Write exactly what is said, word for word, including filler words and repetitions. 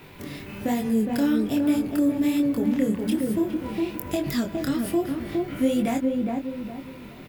Và người con em đang cưu mang cũng được chúc phúc. Em thật có phúc vì đã